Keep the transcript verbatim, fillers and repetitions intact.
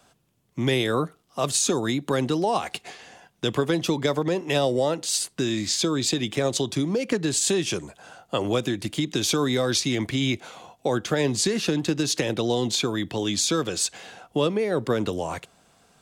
Mayor of Surrey, Brenda Locke. The provincial government now wants the Surrey City Council to make a decision on whether to keep the Surrey R C M P or transition to the standalone Surrey Police Service. Well, Mayor Brenda Locke